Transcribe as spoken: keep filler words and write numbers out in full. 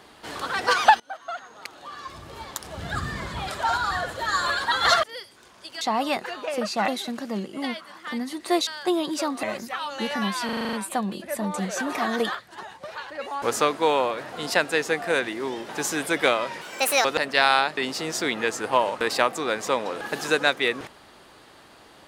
傻眼，最下最深刻的礼物，可能是最令人印象的人，也可能是送礼送进心坎里。我收过印象最深刻的礼物，就是这个，我在参加迎新宿营的时候，的小主人送我的，他就在那边。